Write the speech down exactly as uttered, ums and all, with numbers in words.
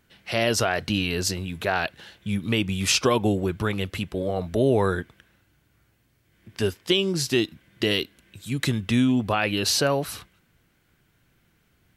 has ideas and you got you maybe you struggle with bringing people on board, the things that that you can do by yourself